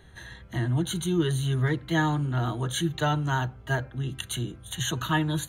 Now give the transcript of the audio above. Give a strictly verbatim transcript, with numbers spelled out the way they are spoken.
And what you do is you write down uh, what you've done that, that week to, to show kindness